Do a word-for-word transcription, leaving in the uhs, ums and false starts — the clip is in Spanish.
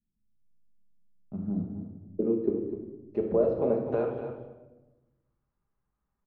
Ujú. Pero que, que puedas conectar